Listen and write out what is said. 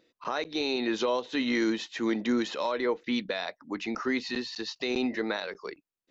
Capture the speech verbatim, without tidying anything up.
High gain is also used to induce audio feedback, which increases sustain dramatically.